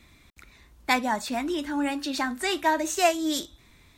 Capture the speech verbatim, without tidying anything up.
代表全体同仁致上最高的谢意。